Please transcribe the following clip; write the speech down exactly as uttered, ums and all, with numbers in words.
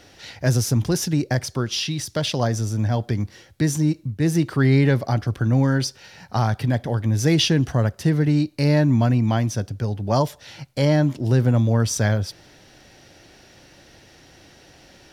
As a simplicity expert, she specializes in helping busy, busy creative entrepreneurs uh, connect organization, productivity, and money mindset to build wealth and live in a more satisfying